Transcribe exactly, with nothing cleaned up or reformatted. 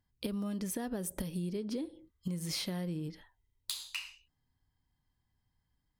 Emondi zaaba zitahiire gye nizisharira.